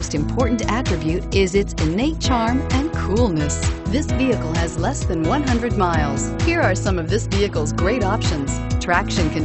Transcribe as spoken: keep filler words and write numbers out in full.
most important attribute is its innate charm and coolness. This vehicle has less than one hundred miles. Here are some of this vehicle's great options: traction control,